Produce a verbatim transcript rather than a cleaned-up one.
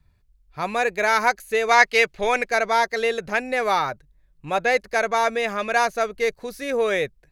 हमर ग्राहक सेवाकेँ फोन करबाक लेल धन्यवाद। मदति करबामे हमरा सभकेँ खुशी होयत।